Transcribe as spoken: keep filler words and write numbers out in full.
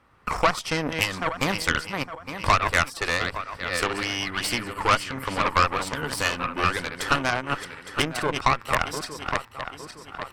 question and answers podcast today. So we received a question from one of our listeners, and we're going to turn that into a podcast.